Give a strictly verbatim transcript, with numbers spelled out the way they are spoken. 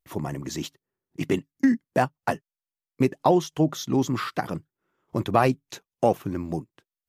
vor meinem Gesicht. Ich bin überall, mit ausdruckslosem Starren und weit offenem Mund.